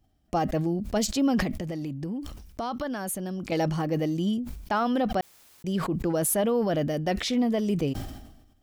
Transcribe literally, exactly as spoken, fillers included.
ಜಲಪಾತವು ಪಶ್ಚಿಮ ಘಟ್ಟದಲ್ಲಿದ್ದು, ಪಾಪನಾಸಂನ ಕೆಳಭಾಗದಲ್ಲಿ ತಾಮ್ರಪರ್ಣಿ ನದಿ ಹುಟ್ಟುವ ಸರೋವರದ ದಕ್ಷಿಣದಲ್ಲಿದೆ.